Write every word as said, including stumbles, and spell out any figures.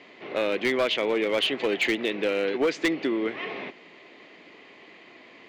uh, during rush hour, you're rushing for the train, and the worst thing to